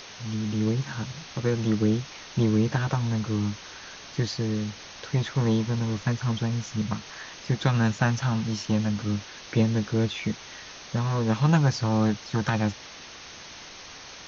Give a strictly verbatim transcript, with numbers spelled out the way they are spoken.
李李维塔啊，不是李维李维搭档那个，就是推出了一个那个翻唱专辑嘛，就专门翻唱一些那个别人的歌曲，然后然后那个时候就大家。